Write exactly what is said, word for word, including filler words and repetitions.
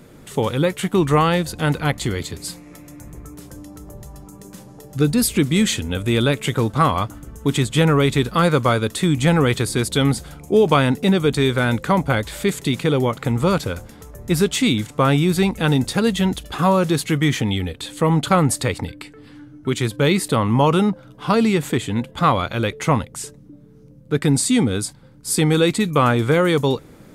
for electrical drives and actuators. The distribution of the electrical power, which is generated either by the two generator systems or by an innovative and compact fifty kilowatt converter, is achieved by using an intelligent power distribution unit from Transtechnik, which is based on modern, highly efficient power electronics. The consumers, simulated by variable